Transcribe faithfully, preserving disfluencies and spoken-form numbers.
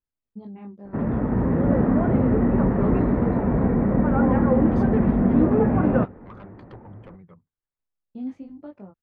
nempel. Yang simpel tuh.